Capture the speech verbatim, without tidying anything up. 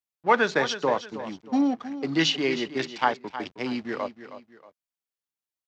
Where does that start for you? Who initiated this type of behavior? Or